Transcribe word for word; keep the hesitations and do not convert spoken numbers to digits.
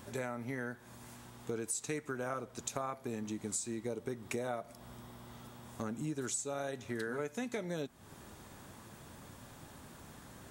down here, but it's tapered out at the top end. You can see you got a big gap on either side here. What I think I'm going to